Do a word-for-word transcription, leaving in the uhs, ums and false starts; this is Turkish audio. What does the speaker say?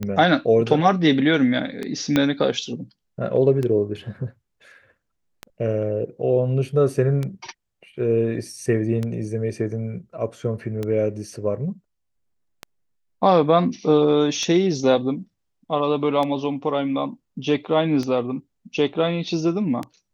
Ben Aynen. orada Tomar diye biliyorum ya. İsimlerini karıştırdım. ha, olabilir olabilir. Ee, onun dışında senin e, sevdiğin, izlemeyi sevdiğin aksiyon filmi veya dizisi var mı? Abi ben e, şeyi izlerdim. Arada böyle Amazon Prime'dan Jack Ryan izlerdim. Jack Ryan'ı hiç izledin mi?